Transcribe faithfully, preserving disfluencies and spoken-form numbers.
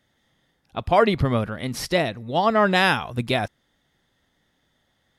a party promoter. Instead, Juan Arnau, the guest,